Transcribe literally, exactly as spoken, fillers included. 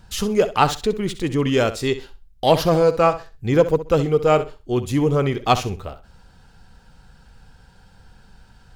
সঙ্গে আষ্টে পৃষ্ঠে জড়িয়ে আছে অসহায়তা, নিরাপত্তাহীনতার ও জীবনহানির আশঙ্কা।